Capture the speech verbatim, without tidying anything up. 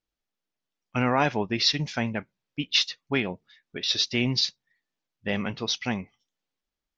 On arrival, they soon find a beached whale which sustains them until spring.